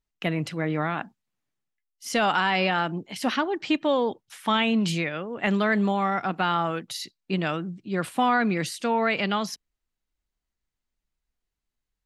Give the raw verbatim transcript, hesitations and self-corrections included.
getting to where you're at. So I, um, so how would people find you and learn more about, you know, your farm, your story, and also